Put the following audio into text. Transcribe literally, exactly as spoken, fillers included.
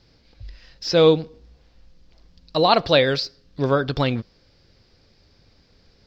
So a lot of players revert to playing